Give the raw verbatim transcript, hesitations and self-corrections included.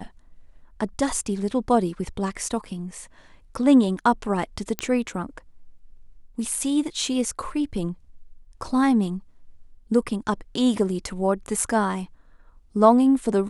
a dusty little body with black stockings, clinging upright to the tree trunk. We see that she is creeping, climbing, looking up eagerly toward the sky, longing for the